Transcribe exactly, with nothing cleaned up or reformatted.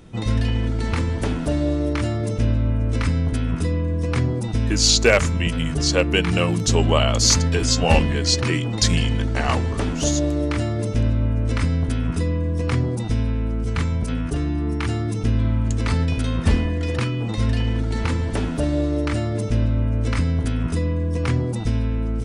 His staff meetings have been known to last as long as eighteen hours.